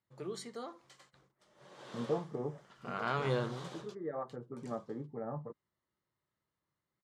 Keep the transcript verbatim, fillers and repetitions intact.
Cruise y todo. Con Tom Cruise. Ah, mira. Yo creo que ya va a ser su última película, ¿no? Porque